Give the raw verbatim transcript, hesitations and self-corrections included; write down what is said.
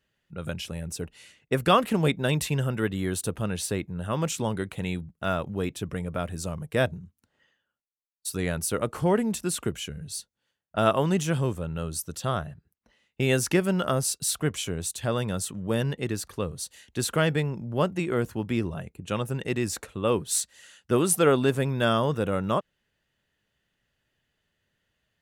eventually answered, "If God can wait nineteen hundred years to punish Satan, how much longer can he uh, wait to bring about his Armageddon?" So the answer, according to the scriptures, uh, only Jehovah knows the time. He has given us scriptures telling us when it is close, describing what the earth will be like. Jonathan, it is close. Those that are living now that are not